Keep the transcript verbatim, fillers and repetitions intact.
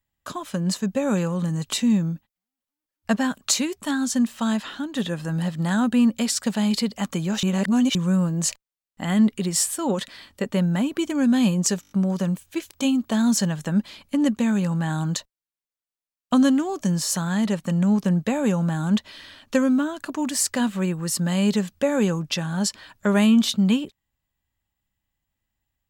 coffins for burial in the tomb. About two thousand five hundred of them have now been excavated at the Yoshiragoni ruins, and it is thought that there may be the remains of more than fifteen thousand of them in the burial mound. On the northern side of the northern burial mound, the remarkable discovery was made of burial jars arranged neatly